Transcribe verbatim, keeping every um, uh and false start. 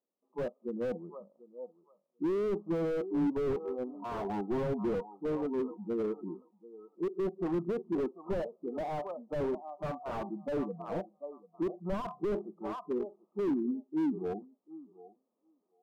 question everything. Is there evil in our world? Yes, clearly there is. It, it's a ridiculous question to ask as though it's somehow debatable. It's not difficult to see evil